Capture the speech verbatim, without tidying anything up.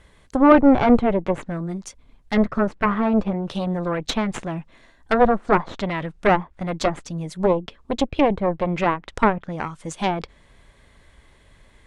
The warden entered at this moment, and close behind him came the Lord Chancellor, a little flushed and out of breath, and adjusting his wig, which appeared to have been dragged partly off his head.